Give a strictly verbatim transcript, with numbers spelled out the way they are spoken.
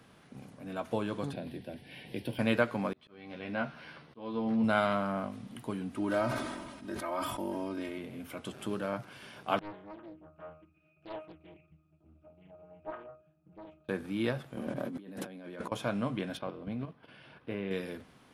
en el apoyo constante y tal. Esto genera, como ha dicho bien Elena, toda una coyuntura de trabajo, de infraestructura, tres días, viernes también había cosas, ¿no? Viernes, sábado, domingo. Eh,